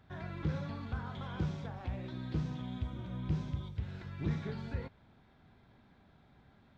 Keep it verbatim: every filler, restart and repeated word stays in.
We could sing.